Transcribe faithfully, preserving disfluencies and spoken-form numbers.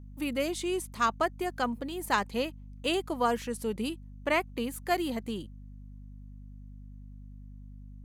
વિદેશી સ્થાપત્ય કંપની સાથે એક વર્ષ સુધી પ્રેક્ટિસ કરી હતી.